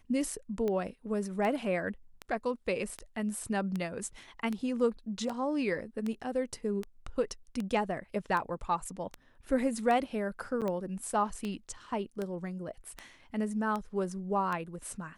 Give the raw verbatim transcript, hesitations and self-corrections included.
This boy was red-haired, freckled-faced, and snub-nosed, and he looked jollier than the other two put together, if that were possible, for his red hair curled in saucy, tight little ringlets, and his mouth was wide with smiles.